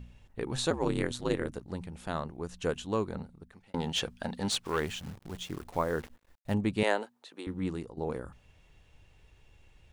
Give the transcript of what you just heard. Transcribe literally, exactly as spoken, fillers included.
It was several years later that Lincoln found with Judge Logan the companionship and inspiration which he required, and began to be really a lawyer.